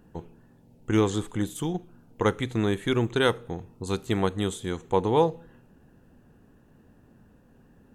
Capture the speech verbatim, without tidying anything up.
приложив к лицу пропитанную эфиром тряпку, затем отнес ее в подвал